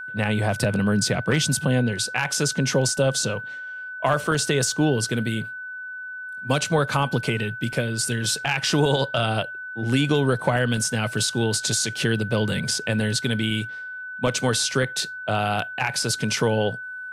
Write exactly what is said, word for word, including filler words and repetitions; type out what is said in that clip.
Now you have to have an emergency operations plan. There's access control stuff. So our first day of school is going to be much more complicated because there's actual uh, legal requirements now for schools to secure the buildings. And there's going to be much more strict uh, access control